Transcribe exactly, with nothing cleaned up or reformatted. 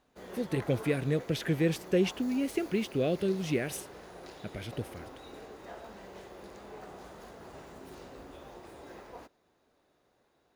Voltei a confiar nele para escrever este texto e é sempre isto, a autoelogiar-se. Rapaz, já estou farto.